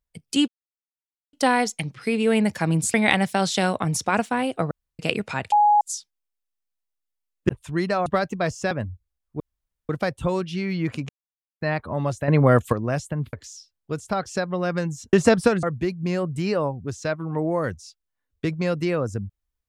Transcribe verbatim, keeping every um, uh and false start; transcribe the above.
deep dives, and previewing the coming Springer N F L show on Spotify or wherever you get your podcasts. three dollars brought to you by Seven. What if I told you you could get a snack almost anywhere for less than six? Let's talk seven eleven's. This episode is our big meal deal with Seven Rewards. Big meal deal is a